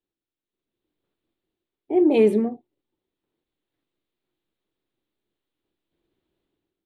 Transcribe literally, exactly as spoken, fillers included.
É mesmo?